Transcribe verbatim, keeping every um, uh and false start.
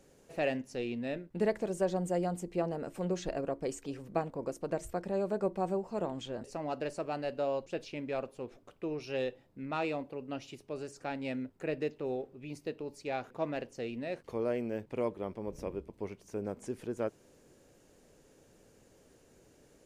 referencyjnym. Dyrektor zarządzający pionem Funduszy Europejskich w Banku Gospodarstwa Krajowego Paweł Chorąży. Są adresowane do przedsiębiorców, którzy mają trudności z pozyskaniem kredytu w instytucjach komercyjnych. Kolejny program pomocowy po pożyczce na cyfryzację.